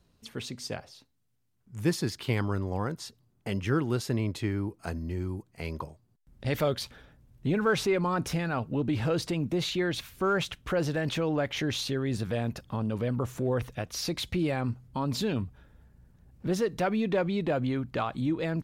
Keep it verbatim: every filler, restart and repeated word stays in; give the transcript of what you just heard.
for success. This is Cameron Lawrence, and you're listening to A New Angle. Hey, folks. The University of Montana will be hosting this year's first presidential lecture series event on November fourth at six p.m. on Zoom. Visit w w w dot u m